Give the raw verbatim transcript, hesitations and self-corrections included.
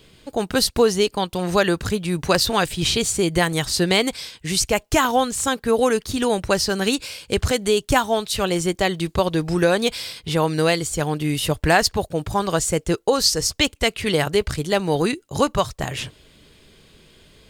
qu'on peut se poser quand on voit le prix du poisson affiché ces dernières semaines. Jusqu'à quarante-cinq euros le kilo en poissonnerie et près des quarante sur les étals du port de Boulogne. Jérôme Noël s'est rendu sur place pour comprendre cette hausse spectaculaire des prix de la morue. Reportage.